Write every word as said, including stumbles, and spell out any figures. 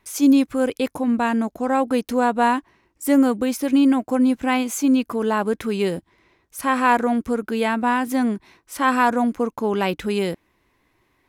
सिनिफोर एखमबा नखराव गैथ'आबा जोङो बैसोरनि नखरनिफ्राय सिनिखौ लाबोथ'यो। साहा रंफोर गैयाबा जों साहा रंफोरखौ लायथ'यो।